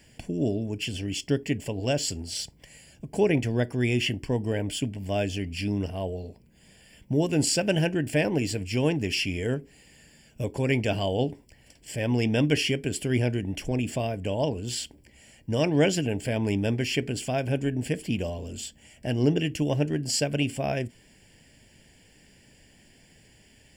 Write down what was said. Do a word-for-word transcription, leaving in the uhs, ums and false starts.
pool, which is restricted for lessons, according to Recreation Program Supervisor June Howell. More than seven hundred families have joined this year. According to Howell, family membership is three hundred twenty-five dollars. Non-resident family membership is five hundred fifty dollars and limited to one hundred seventy-five dollars.